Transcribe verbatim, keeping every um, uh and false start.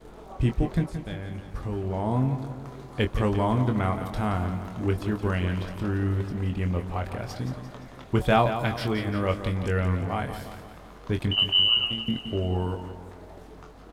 People can spend prolonged, a prolonged amount of time with your brand through the medium of podcasting without actually interrupting their own life. They can or